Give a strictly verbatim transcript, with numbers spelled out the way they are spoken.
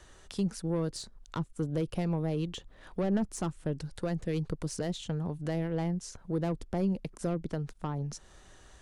King's wards, after they came of age, were not suffered to enter into possession of their lands without paying exorbitant fines.